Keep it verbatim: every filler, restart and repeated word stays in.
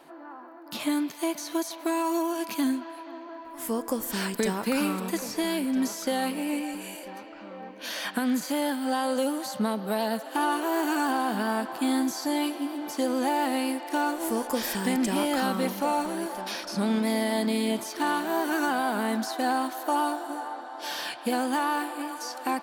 Can't fix what's broken. Vocalfy dot com. Repeat the same mistake until I lose my breath. I can't seem to let you go. Vocalfy dot com. Been here before, so many times fell for your lies. I